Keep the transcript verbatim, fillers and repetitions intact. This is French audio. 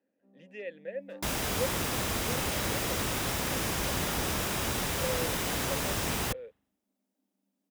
L'idée elle-même...